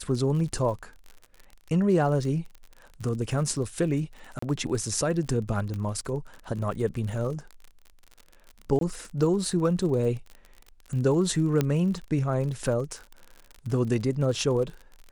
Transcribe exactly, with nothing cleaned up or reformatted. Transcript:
was only talk. In reality, though the Council of Philly, at which it was decided to abandon Moscow, had not yet been held, both those who went away and those who remained behind felt, though they did not show it,